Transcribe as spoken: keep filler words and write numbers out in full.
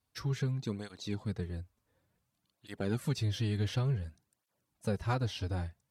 出生就没有机会的人。李白的父亲是一个商人，在他的时代，